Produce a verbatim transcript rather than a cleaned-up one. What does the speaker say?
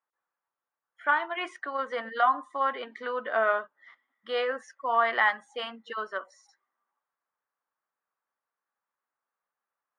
Primary schools in Longford include uh, Gaelscoil and Saint Joseph's.